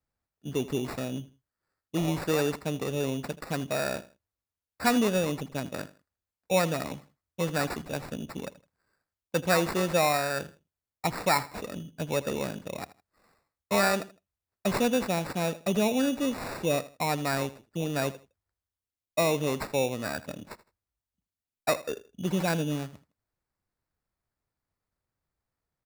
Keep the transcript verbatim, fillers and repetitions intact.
vacation. We usually always come to Italy in September. Come to Italy in September. Or May. Here's my suggestion to you. The prices are a fraction of what they were in July. And I said this last time, I don't want to just shit on like, being like, oh, okay, it's full of Americans. Oh, because I don't know.